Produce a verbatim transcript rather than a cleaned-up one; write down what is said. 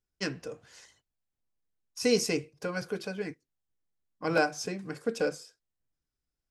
Miento. Sí, sí, ¿tú me escuchas bien? Hola, ¿sí? ¿Me escuchas?